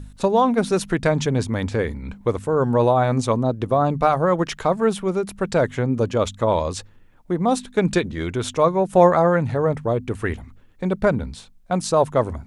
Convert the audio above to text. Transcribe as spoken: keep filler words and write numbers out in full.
So long as this pretension is maintained, with a firm reliance on that divine power which covers with its protection the just cause, we must continue to struggle for our inherent right to freedom, independence, and self-government.